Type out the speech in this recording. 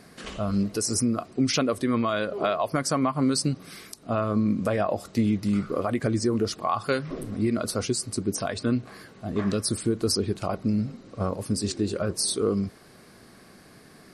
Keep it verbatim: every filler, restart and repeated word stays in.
Ähm, das ist ein Umstand, auf den wir mal äh, aufmerksam machen müssen, ähm, weil ja auch die, die Radikalisierung der Sprache, jeden als Faschisten zu bezeichnen, äh, eben dazu führt, dass solche Taten äh, offensichtlich als ähm,